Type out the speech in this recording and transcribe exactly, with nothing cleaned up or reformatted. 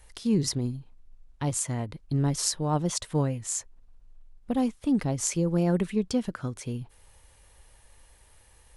"Excuse me," I said in my suavest voice, "but I think I see a way out of your difficulty."